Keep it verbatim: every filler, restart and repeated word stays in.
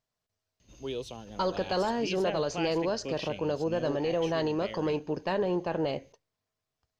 El català és una de les llengües que és reconeguda de manera unànime com a important a Internet.